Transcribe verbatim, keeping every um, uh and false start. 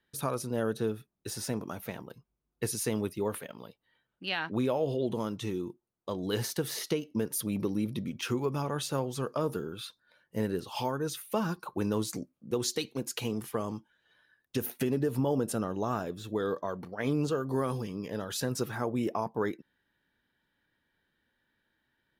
taught us a narrative. It's the same with my family. It's the same with your family. Yeah. We all hold on to a list of statements we believe to be true about ourselves or others. And it is hard as fuck when those those statements came from definitive moments in our lives where our brains are growing and our sense of how we operate